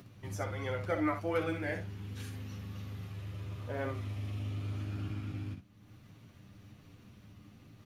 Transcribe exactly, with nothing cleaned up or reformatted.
in something, and I've got enough oil in there. Um,